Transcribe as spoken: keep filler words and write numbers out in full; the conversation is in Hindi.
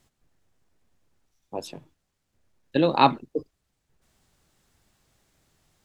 अच्छा, चलो आप।